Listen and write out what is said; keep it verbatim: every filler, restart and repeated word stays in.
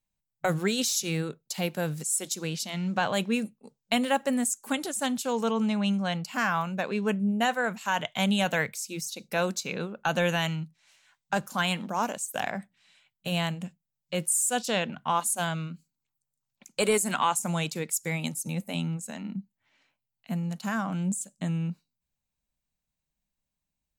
a reshoot type of situation, but like we ended up in this quintessential little New England town that we would never have had any other excuse to go to other than a client brought us there. And it's such an awesome, it is an awesome way to experience new things and and the towns. And